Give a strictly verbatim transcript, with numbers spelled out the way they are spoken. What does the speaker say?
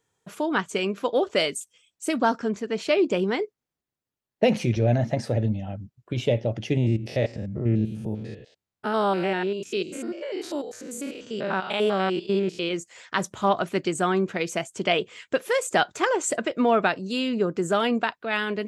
formatting for authors. So welcome to the show, Damon. Thank you, Joanna. Thanks for having me. I appreciate the opportunity to chat. Really forward to it. Oh, yeah, me too. So we're going to talk specifically about A I images as part of the design process today. But first up, tell us a bit more about you, your design background, and